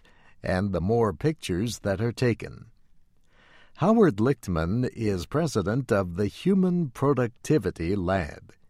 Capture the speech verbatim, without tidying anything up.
and the more pictures that are taken. Howard Lichtman is president of the Human Productivity Lab.